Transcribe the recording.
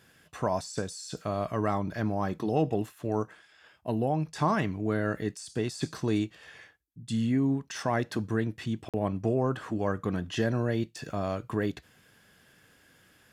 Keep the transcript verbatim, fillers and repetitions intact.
process uh, around M O I Global for a long time, where it's basically, do you try to bring people on board who are going to generate uh, great